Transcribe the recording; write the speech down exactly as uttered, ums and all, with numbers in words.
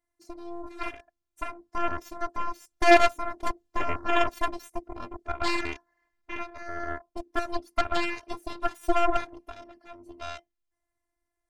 それをね、ちゃんと仕事をして、その結果を処理してくれるから、あの、一旦できたら、安いですよ、みたいな感じで、